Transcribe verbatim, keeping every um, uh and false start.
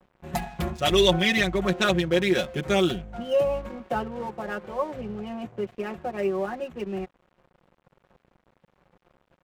Saludos, Miriam, ¿cómo estás? Bienvenida. ¿Qué tal? Bien, un saludo para todos y muy en especial para Giovanni, que me